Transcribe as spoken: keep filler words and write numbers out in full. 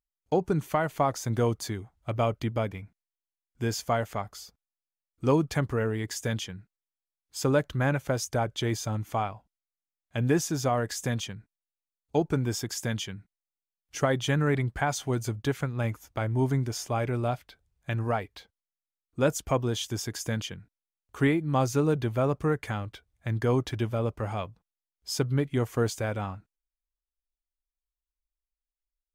Open Firefox and go to About Debugging. This Firefox. Load temporary extension. Select manifest dot J S O N file. And this is our extension. Open this extension. Try generating passwords of different length by moving the slider left and right. Let's publish this extension. Create Mozilla developer account and go to Developer Hub. Submit your first add-on.